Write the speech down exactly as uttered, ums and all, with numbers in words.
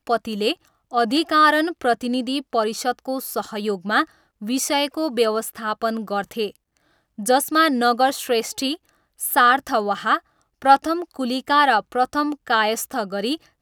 राष्ट्रपतिले अधिकारण प्रतिनिधि परिषदको सहयोगमा विषयको व्यवस्थापन गर्थे, जसमा नगरश्रेष्ठी, सार्थवाह, प्रथम कुलिका र प्रथम कायस्थ गरी